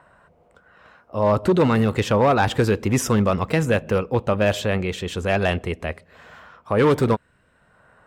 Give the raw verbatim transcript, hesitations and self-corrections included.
A tudományok és a vallás közötti viszonyban a kezdettől ott a versengés és az ellentétek. Ha jól tudom,